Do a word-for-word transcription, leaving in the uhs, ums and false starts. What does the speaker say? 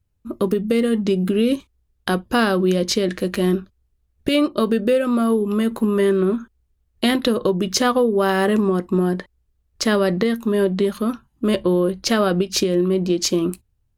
obedo digri apar wiye acel keken. Piny obedo ma oume kumeno, ento obi cako ware mot mot cawa adek me odiko me o cawa abicel me dyeceng.